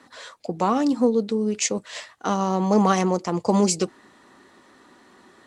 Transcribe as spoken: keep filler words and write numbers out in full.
Кубань голодуючу, ми маємо там комусь допомогти.